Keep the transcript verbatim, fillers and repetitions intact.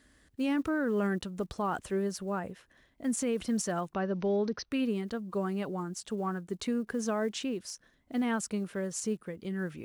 The emperor learnt of the plot through his wife, and saved himself by the bold expedient of going at once to one of the two Khazar chiefs and asking for a secret interview.